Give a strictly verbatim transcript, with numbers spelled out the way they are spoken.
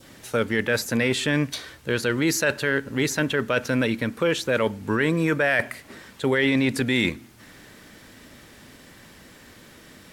of your destination, there's a resetter, recenter button that you can push that'll bring you back to where you need to be.